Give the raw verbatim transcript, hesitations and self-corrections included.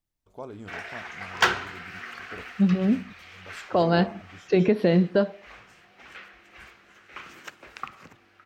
al quale io in realtà non avevo diritto, però Mhm. da scuola ho Come? Cioè, in che vissuto. senso?